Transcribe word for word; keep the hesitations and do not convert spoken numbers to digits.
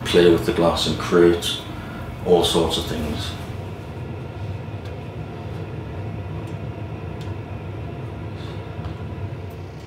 play with the glass and create all sorts of things.